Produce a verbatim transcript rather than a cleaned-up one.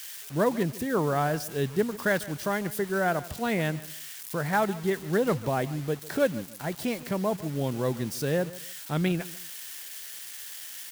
Rogan theorized that Democrats were trying to figure out a plan for how to get rid of Biden, but couldn't. I can't come up with one, Rogan said. I mean,